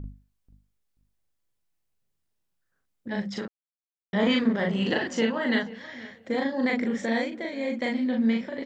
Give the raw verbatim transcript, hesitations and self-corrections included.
Los chu Ay, en Bariloche, bueno, te das una cruzadita y ahí tenés los mejores